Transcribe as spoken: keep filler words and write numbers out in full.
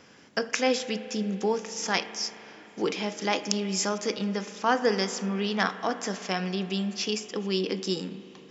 A clash between both sides would have likely resulted in the fatherless Morena otter family being chased away again.